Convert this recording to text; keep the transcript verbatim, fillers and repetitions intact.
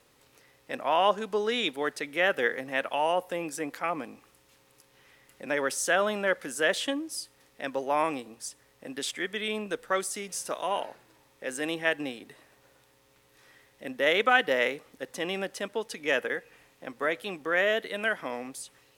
And all who believed were together and had all things in common. And they were selling their possessions and belongings and distributing the proceeds to all, as any had need. And day by day, attending the temple together and breaking bread in their homes,